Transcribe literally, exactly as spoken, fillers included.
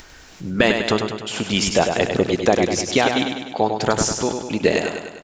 Benton, sudista e proprietario di schiavi, contrastò l'idea.